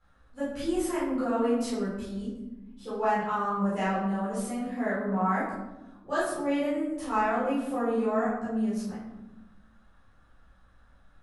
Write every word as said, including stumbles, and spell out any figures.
The piece I'm going to repeat, he went on without noticing her remark, was written entirely for your amusement.